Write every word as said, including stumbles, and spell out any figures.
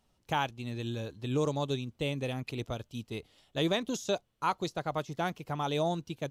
cardine del, del loro modo di intendere anche le partite. La Juventus ha questa capacità anche camaleontica